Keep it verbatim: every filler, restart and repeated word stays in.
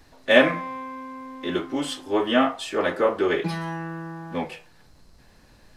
M, et le pouce revient sur la corde de Ré. Donc,